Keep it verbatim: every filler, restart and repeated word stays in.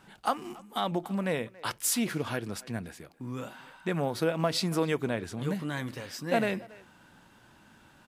あんま僕もね熱い風呂入るの好きなんですよ。うわでもそれはあんまり心臓に良くないですもんね。良くないみたいですね。だからね